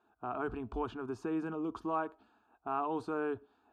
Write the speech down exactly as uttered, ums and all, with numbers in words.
uh, opening portion of the season, it looks like. Uh, also,